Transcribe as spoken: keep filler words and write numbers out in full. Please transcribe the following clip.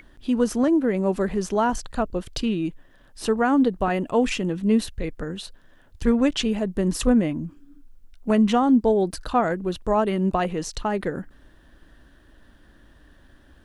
He was lingering over his last cup of tea, surrounded by an ocean of newspapers, through which he had been swimming, when John Bold's card was brought in by his tiger.